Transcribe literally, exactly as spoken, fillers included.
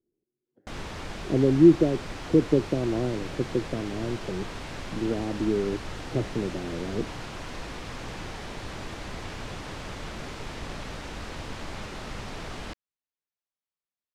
And then use that QuickBooks Online or QuickBooks Online to grab your customer data, right?